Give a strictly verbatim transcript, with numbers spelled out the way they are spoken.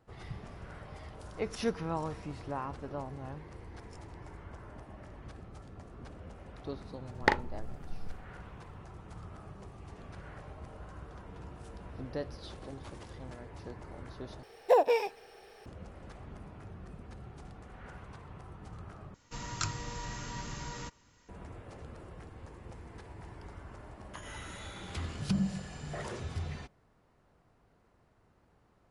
Ik zoek wel even iets later dan, hè. Tot het dan nog maar één damage. Op dertig seconden gaat het beginnen waar ik zoek, want zo